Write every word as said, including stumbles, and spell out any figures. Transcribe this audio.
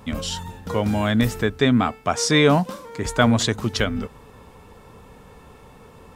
como en este tema Paseo que estamos escuchando.